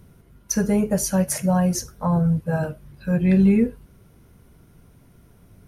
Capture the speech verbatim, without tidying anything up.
Today the site lies on the Purlieu.